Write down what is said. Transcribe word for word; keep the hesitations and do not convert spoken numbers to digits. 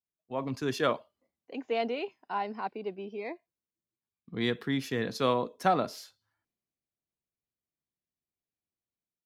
Welcome to the show. Thanks, Andy. I'm happy to be here. We appreciate it. So tell us,